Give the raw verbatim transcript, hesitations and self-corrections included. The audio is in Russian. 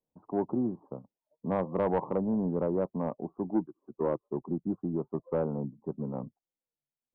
экономического кризиса на здравоохранение, вероятно, усугубит ситуацию, укрепив ее социальный детерминант.